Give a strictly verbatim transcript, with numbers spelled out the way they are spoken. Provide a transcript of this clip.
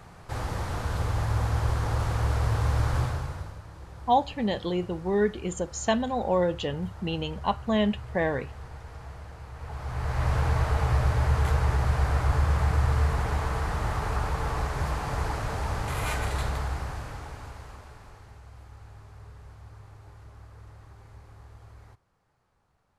Alternately, the word is of Seminole origin, meaning upland prairie.